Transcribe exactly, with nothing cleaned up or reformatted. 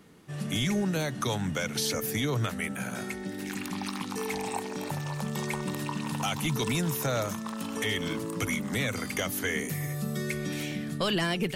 Y una conversación amena. Aquí comienza el primer café. Hola, ¿qué tal?